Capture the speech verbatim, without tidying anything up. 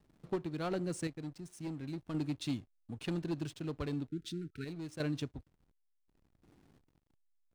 కోటి విరాళంగా సేకరించి సీఎం రిలీఫ్ ఫండ్కి ఇచ్చి ముఖ్యమంత్రి దృష్టిలో పడేందుకు చిన్న ట్రయల్ వేశారని చెప్పు